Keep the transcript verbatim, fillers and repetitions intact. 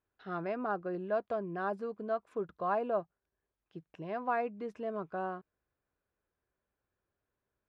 हांवें मागयल्लो तो नाजूक नग फुटको आयलो. कितलें वायट दिसलें म्हाका.